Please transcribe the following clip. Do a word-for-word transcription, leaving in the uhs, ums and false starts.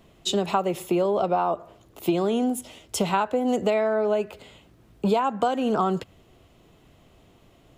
of how they feel about feelings to happen, they're like, yeah, butting on